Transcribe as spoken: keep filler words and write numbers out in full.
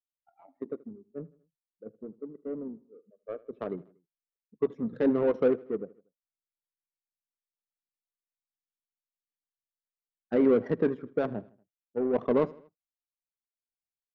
حسيتك من الفيلم، بس الفيلم كامل ما اتفرجتش عليه، ما كنتش متخيل ان هو شيق كده. ايوه الحته دي شفتها. هو خلاص.